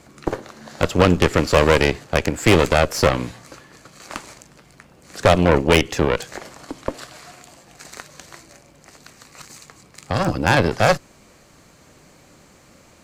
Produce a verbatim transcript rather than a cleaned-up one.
That's one difference already. I can feel it. That's um, it's got more weight to it. Oh, and that is that.